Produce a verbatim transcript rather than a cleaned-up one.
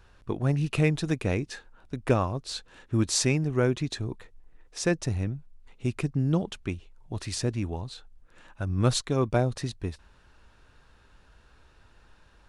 But when he came to the gate, the guards, who had seen the road he took, said to him he could not be what he said he was, and must go about his business.